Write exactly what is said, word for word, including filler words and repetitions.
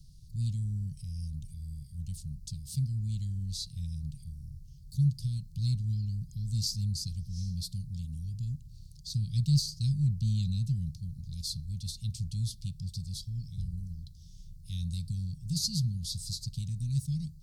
weeder and uh, our different uh, finger weeders and our comb cut, blade roller, all these things that agronomists don't really know about. So I guess that would be another important lesson. We just introduce people to this whole other world, and they go, this is more sophisticated than I thought it